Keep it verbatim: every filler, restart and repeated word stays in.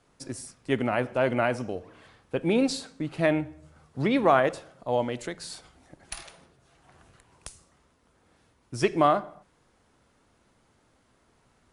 is diagonizable. That means we can rewrite our matrix sigma